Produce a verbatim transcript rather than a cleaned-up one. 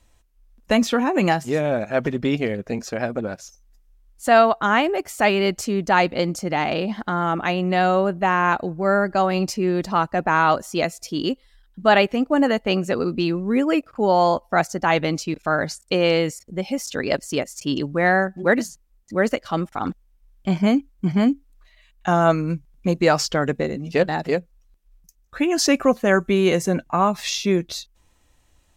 Thanks for having us. Yeah, happy to be here. Thanks for having us. So I'm excited to dive in today. Um, I know that we're going to talk about C S T, but I think one of the things that would be really cool for us to dive into first is the history of C S T. Where where does where does it come from? Mm-hmm, mm-hmm. Um, maybe I'll start a bit in yeah, that. Yeah. Craniosacral therapy is an offshoot